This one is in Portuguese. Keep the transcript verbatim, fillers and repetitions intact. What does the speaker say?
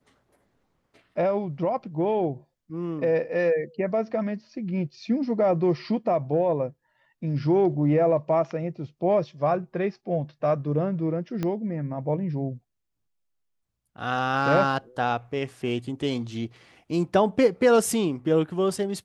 É o drop goal, Hum, é, é, que é basicamente o seguinte: se um jogador chuta a bola em jogo e ela passa entre os postes, vale três pontos, tá? Durante, durante o jogo mesmo, a bola em jogo, certo? Ah, tá, perfeito, entendi. Então, pe- pelo assim, pelo que você me